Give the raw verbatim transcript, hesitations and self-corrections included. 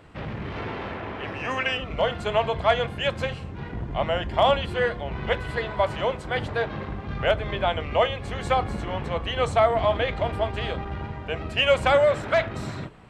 Im Juli neunzehnhundertdreiundvierzig, amerikanische und britische Invasionsmächte werden mit einem neuen Zusatz zu unserer Dinosaur-Armee konfrontiert, dem Tyrannosaurus Rex.